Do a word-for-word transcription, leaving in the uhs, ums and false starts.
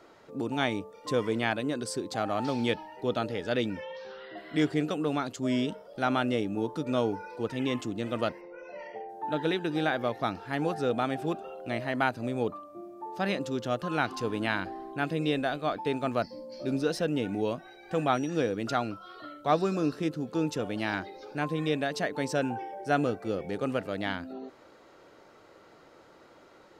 bốn ngày, trở về nhà đã nhận được sự chào đón nồng nhiệt của toàn thể gia đình. Điều khiến cộng đồng mạng chú ý là màn nhảy múa cực ngầu của thanh niên chủ nhân con vật. Đoạn clip được ghi lại vào khoảng hai mươi mốt giờ ba mươi phút ngày hai mươi ba tháng mười một. Phát hiện chú chó thất lạc trở về nhà, nam thanh niên đã gọi tên con vật, đứng giữa sân nhảy múa, thông báo những người ở bên trong. Quá vui mừng khi thú cưng trở về nhà, nam thanh niên đã chạy quanh sân ra mở cửa bế con vật vào nhà.